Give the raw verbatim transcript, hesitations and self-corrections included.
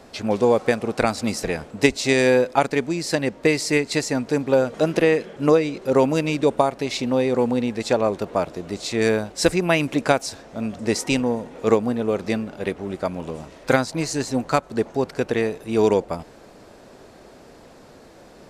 și Moldova pentru Transnistria. Deci ar trebui să ne pese ce se întâmplă între noi românii de o parte și noi românii de cealaltă parte. Deci să fim mai implicați în destinul românilor din Republica Moldova. Transnistria este un cap de pod către Europa.